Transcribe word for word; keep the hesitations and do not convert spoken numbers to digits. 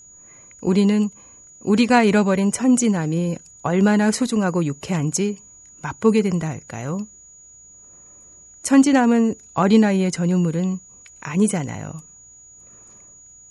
우리는 우리가 잃어버린 천지남이 얼마나 소중하고 유쾌한지 맛보게 된다 할까요? 천지남은 어린아이의 전유물은 아니잖아요.